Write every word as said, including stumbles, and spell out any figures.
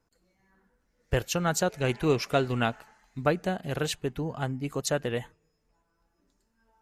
Pertsonatzat gaitu euskaldunak, baita errespetu handikotzat ere.